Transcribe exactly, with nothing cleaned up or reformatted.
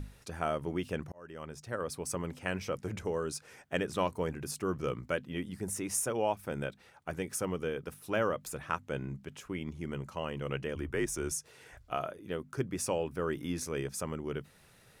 to have a weekend party on his terrace, well, someone can shut their doors and it's not going to disturb them. But you know, you can see so often that I think some of the, the flare-ups that happen between humankind on a daily basis, uh, you know, could be solved very easily if someone would have